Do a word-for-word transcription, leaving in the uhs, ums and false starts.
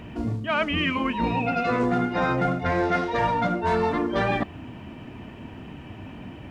Я милую.